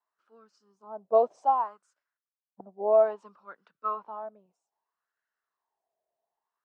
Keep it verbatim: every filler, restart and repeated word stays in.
forces on both sides, and war is important to both armies.